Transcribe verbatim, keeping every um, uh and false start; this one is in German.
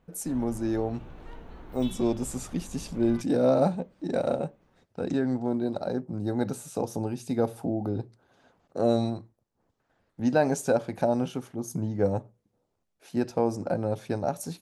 Ötzi-Museum und so. Das ist richtig wild. Ja, ja. Da irgendwo in den Alpen. Junge, das ist auch so ein richtiger Vogel. Ähm, Wie lang ist der afrikanische Fluss Niger? viertausendeinhundertvierundachtzig